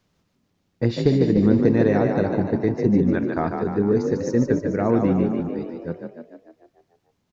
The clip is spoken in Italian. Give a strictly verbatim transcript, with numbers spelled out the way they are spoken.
È scegliere di mantenere alta la competenza ed il mercato, devo essere sempre più bravo dei miei competitor.